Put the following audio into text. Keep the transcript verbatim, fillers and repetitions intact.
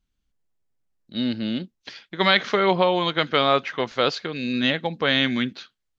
Uhum. E como é que foi o Raul no campeonato? Te confesso que eu nem acompanhei muito.